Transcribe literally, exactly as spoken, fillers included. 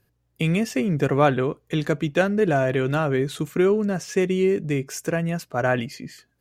En ese intervalo, el capitán de la aeronave sufrió una serie de extrañas parálisis.